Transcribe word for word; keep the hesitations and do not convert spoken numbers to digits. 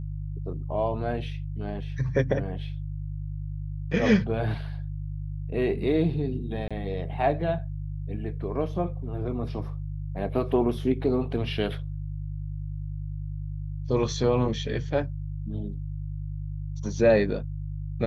طب اه ماشي ماشي ماشي. طب ايه إيه ال- الحاجة اللي بتقرصك من غير ما تشوفها؟ يعني بتقعد تقرص فيك كده وانت مش شايفها. طول الصيانة مش شايفها. مم. ازاي ده؟